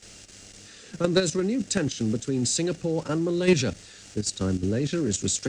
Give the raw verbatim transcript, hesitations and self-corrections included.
And there's renewed tension between Singapore and Malaysia. This time Malaysia is restricting